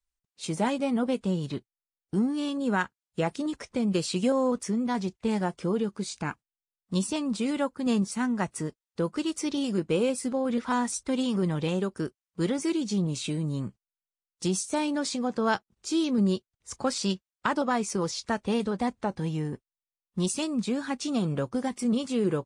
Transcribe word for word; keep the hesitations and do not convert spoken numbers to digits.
取材で述べている。運営には焼肉店で修行を積んだ実弟が協力した。にせんじゅうろくねんさんがつ、独立リーグベースボールファーストリーグのゼロろく、ブルズ理事に就任。実際の仕事はチームに少しアドバイスをした程度だったという。にせんじゅうはちねんろくがつにじゅうろっ